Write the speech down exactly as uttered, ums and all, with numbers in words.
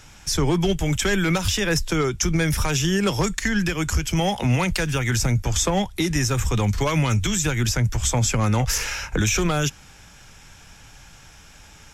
Ce rebond ponctuel, le marché reste tout de même fragile. Recul des recrutements, moins quatre virgule cinq pour cent et des offres d'emploi, moins douze virgule cinq pour cent sur un an. Le chômage